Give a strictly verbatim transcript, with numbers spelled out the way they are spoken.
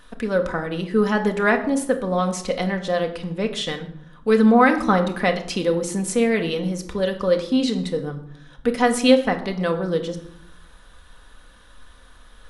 Popular Party, who had the directness that belongs to energetic conviction, were the more inclined to credit Tito with sincerity in his political adhesion to them, because he affected no religious